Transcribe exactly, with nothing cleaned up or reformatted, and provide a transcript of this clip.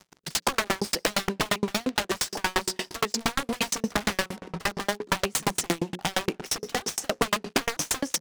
schools and getting into the schools, there's no reason to have double licensing. I suggest that we pass this